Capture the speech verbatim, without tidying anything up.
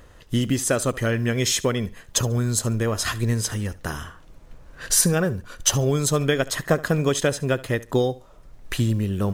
입이 싸서 별명이 십 원인 정훈 선배와 사귀는 사이였다. 승아는 정훈 선배가 착각한 것이라 생각했고 비밀로